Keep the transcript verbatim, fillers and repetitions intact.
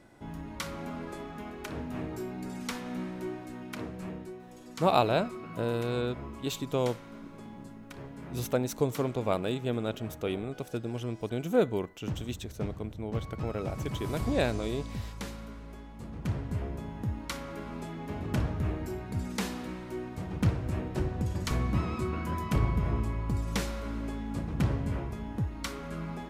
No ale e, jeśli to zostanie skonfrontowane i wiemy, na czym stoimy, no to wtedy możemy podjąć wybór, czy rzeczywiście chcemy kontynuować taką relację, czy jednak nie. No i